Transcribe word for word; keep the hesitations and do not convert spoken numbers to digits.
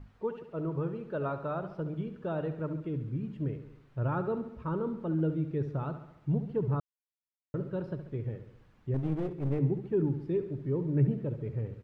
कुछ अनुभवी कलाकार संगीत कार्यक्रम के बीच में रागम थानम पल्लवी के साथ मुख्य भाग कर सकते हैं, यदि वे इन्हें मुख्य रूप से उपयोग नहीं करते हैं।